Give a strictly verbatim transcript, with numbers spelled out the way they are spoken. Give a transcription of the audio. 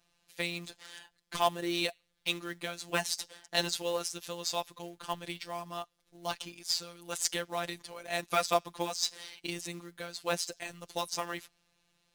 famed comedy Ingrid Goes West, and as well as the philosophical comedy drama Lucky. So let's get right into it. And first up, of course, is Ingrid Goes West, and the plot summary